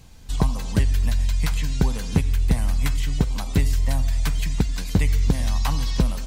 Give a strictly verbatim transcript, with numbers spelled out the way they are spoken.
On the rip now, hit you with a lick down, hit you with my fist down, hit you with the stick now. I'm just gonna